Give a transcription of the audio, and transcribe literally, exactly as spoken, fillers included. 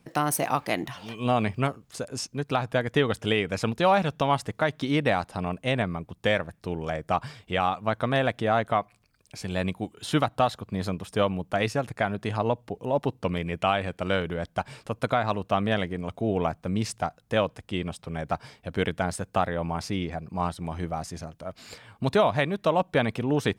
Otetaan se agendalle. No niin, no se, se, nyt lähdettiin aika tiukasti liikenteessä, mutta joo, ehdottomasti kaikki ideathan on enemmän kuin tervetulleita. Ja vaikka meilläkin aika silleen niin kuin syvät taskut niin sanotusti on, mutta ei sieltäkään nyt ihan loppu, loputtomiin niitä aiheita löydy, että totta kai halutaan mielenkiinnolla kuulla, että mistä te olette kiinnostuneita ja pyritään sitten tarjoamaan siihen mahdollisimman hyvää sisältöä. Mutta joo, hei, nyt on loppiainenkin lusittu.